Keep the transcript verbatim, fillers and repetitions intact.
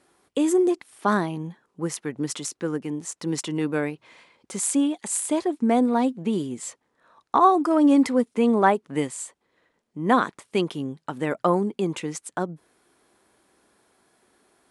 "Isn't it fine," whispered Mister Spillikins to Mister Newberry, "to see a set of men like these, all going into a thing like this, not thinking of their own interests a